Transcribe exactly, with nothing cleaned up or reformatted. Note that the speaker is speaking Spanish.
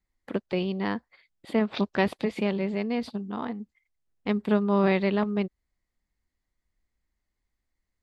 proteína se enfoca especiales en eso, ¿no? En, en promover el aumento